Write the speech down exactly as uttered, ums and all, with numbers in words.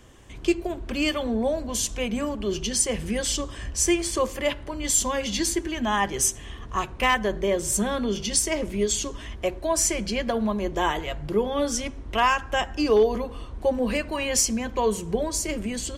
que cumpriram longos períodos de serviço sem sofrer punições disciplinares. A cada dez anos de serviço é concedida uma medalha bronze, prata e ouro como reconhecimento aos bons serviços